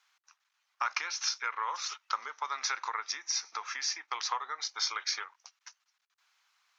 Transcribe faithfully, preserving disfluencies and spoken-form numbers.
Aquests errors també poden ser corregits d'ofici pels òrgans de selecció.